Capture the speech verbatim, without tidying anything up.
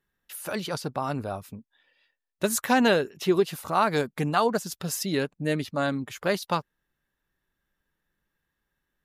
völlig aus der Bahn werfen. Das ist keine theoretische Frage. Genau das ist passiert, nämlich meinem Gesprächspartner